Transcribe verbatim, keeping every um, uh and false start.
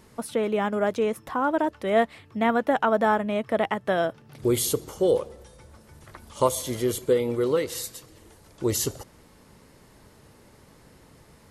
ඔස්ට්‍රේලියානු රජයේ ස්ථාවරත්වය නැවත අවධාරණය කර ඇත. We support hostages being released. We support